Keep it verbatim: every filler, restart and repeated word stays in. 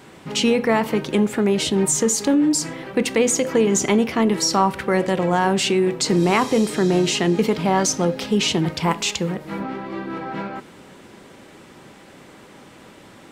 Geographic Information Systems, which basically is any kind of software that allows you to map information if it has location attached to it.